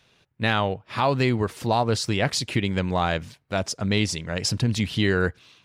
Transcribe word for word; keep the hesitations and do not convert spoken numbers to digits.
Now, how they were flawlessly executing them live, that's amazing, right? Sometimes you hear